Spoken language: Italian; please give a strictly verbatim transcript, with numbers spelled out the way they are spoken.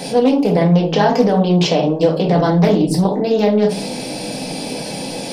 seriamente danneggiate da un incendio e da vandalismo negli anni ottanta.